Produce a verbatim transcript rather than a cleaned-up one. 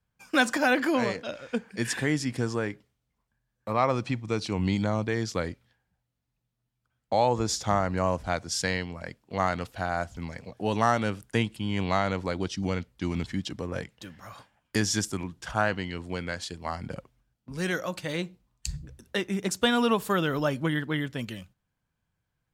That's kind of cool. Right. It's crazy because, like, a lot of the people that you'll meet nowadays, like, all this time y'all have had the same, like, line of path and, like, well, line of thinking and line of, like, what you want to do in the future. But, like, dude, bro, it's just the timing of when that shit lined up. Literally, okay. Explain a little further, like, what you're, what you're thinking.